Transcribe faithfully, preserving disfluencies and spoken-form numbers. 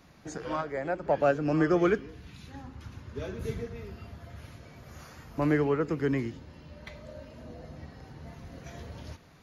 वहाँ गए ना तो पापा से मम्मी को बोले, मम्मी को बोल रहे तू क्यों नहीं गई।